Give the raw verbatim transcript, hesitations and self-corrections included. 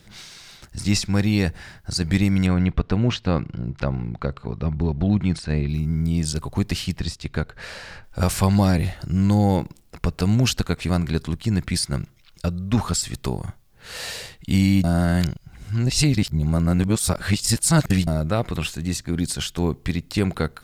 Здесь Мария забеременела не потому, что там, как там была блудница, или не из-за какой-то хитрости, как Фомарь, но потому что, как в Евангелии от Луки написано, от Духа Святого. И на сей речи, на небесах, да, потому что здесь говорится, что перед тем, как